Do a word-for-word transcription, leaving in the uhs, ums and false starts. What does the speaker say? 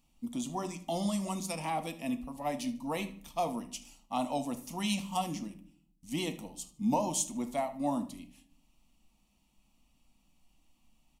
because we're the only ones that have it, and it provides you great coverage on over three hundred vehicles, most with that warranty.